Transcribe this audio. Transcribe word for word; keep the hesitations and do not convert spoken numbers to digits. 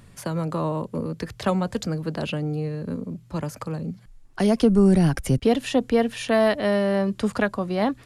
samego tych traumatycznych wydarzeń po raz kolejny. A jakie były reakcje? Pierwsze, pierwsze tu w Krakowie